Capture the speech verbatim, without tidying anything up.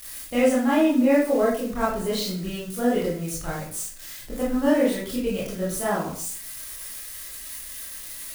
There is a mighty miracle-working proposition being floated in these parts, but the promoters are keeping it to themselves.